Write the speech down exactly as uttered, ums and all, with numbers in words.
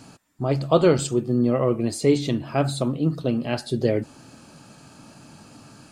Might others within your organization have some inkling as to their